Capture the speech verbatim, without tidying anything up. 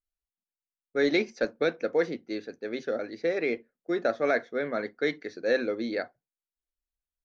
Või lihtsalt mõtle positiivselt ja visualiseeri, kuidas oleks võimalik kõike seda ellu viia.